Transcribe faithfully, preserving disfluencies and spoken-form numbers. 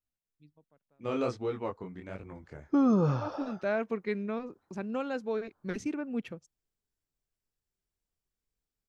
mismo apartado. No las vuelvo a combinar nunca. No voy a juntar porque no, o sea, no las voy, me sirven mucho.